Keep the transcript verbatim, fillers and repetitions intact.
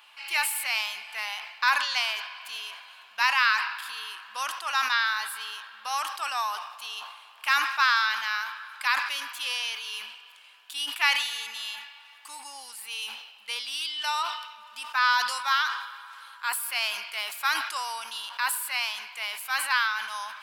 Assente, Arletti, Baracchi, Bortolamasi, Bortolotti, Campana, Carpentieri, Chincarini, Cugusi, De Lillo, Di Padova, assente, Fantoni, assente, Fasano,